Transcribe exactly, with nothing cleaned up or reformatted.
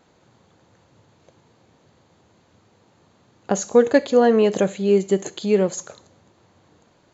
а сколько километров ездят в кировск